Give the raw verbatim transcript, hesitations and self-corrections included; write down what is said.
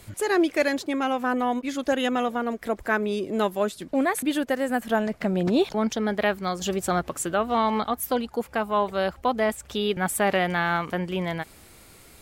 Ceramikę ręcznie malowaną, biżuterię malowaną kropkami, nowość. U nas biżuterię z naturalnych kamieni. Łączymy drewno z żywicą epoksydową, od stolików kawowych, po deski, na sery, na wędliny.